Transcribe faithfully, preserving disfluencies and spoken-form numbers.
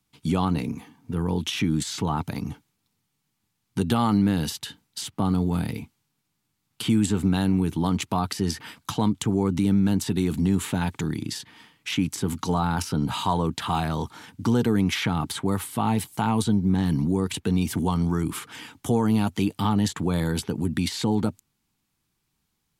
yawning, their old shoes slapping. The dawn mist spun away. Queues of men with lunchboxes clumped toward the immensity of new factories, sheets of glass and hollow tile, glittering shops where five thousand men worked beneath one roof, pouring out the honest wares that would be sold up